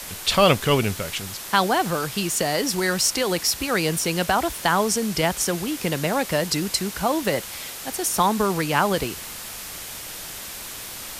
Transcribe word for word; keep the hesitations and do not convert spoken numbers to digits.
a ton of COVID infections. However, he says we're still experiencing about a thousand deaths a week in America due to COVID. That's a somber reality.